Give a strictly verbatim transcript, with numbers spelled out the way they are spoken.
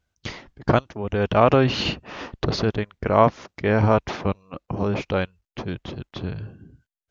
Bekannt wurde er dadurch, dass er den Graf Gerhard von Holstein tötete.